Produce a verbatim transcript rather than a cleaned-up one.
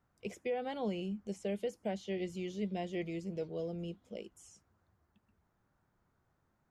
Experimentally, the surface pressure is usually measured using the Wilhelmy plates.